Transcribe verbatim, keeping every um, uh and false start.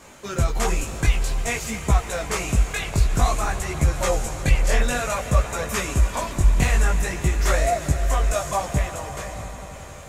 For the queen, bitch, and she popped the bean, bitch. Call my niggas over, bitch, and let her fuck the team. And I'm taking drag from the volcano.